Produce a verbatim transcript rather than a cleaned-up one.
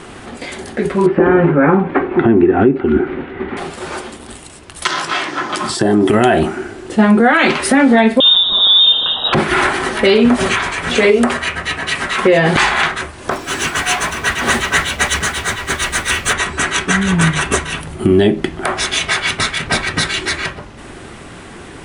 Big pull there as well. Can't get it open. Sam Gray. Sam Gray. Sam Gray's what? He? She? Yeah. Mm. Nope.